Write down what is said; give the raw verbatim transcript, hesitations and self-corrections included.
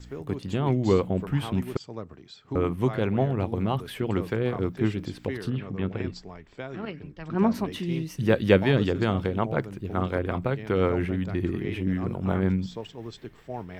quotidien où euh, en plus on me fait euh, vocalement la remarque sur le fait euh, que j'étais sportif ou bien taillé. Ah ouais, donc t'as vraiment senti. Il y, a- il y avait, il y avait un réel impact. Il y avait un réel impact. euh, j'ai eu des, j'ai eu, on m'a même